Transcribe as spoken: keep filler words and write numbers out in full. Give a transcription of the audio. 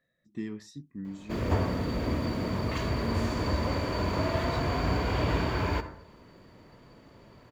C'était aussi plusieurs, hem